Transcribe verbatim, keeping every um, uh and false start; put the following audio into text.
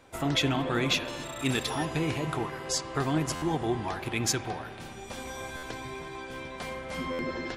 Function operation in the Taipei headquarters provides global marketing support.